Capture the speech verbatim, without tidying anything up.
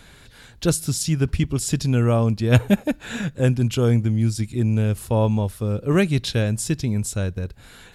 just to see the people sitting around, yeah, and enjoying the music in the form of a, a reggae chair and sitting inside that.